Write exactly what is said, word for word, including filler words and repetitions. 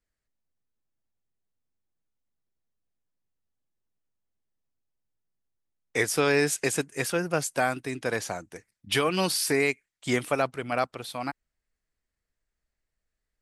Eso es, ese- eso es bastante interesante. Yo no sé quién fue la primera persona